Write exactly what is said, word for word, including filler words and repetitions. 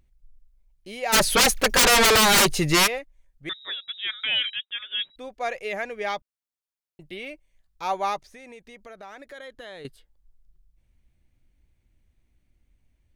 ई आश्वस्त करय वाला अछि जे मृत्यु पर एहन व्यापक गारंटी आ वापसी नीति प्रदान करैत अछि।